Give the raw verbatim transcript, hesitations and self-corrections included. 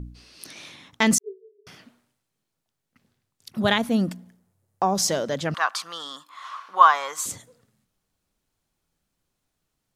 And so what I think also that jumped out to me was